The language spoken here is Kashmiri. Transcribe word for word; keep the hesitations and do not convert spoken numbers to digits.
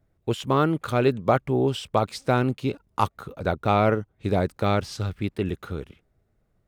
عثمان خالد بٹ اوس پٲکِستان کہِ اَکھ اداکار، ہِدایتکار، صحافی تہٕ لِکھٲرۍ۔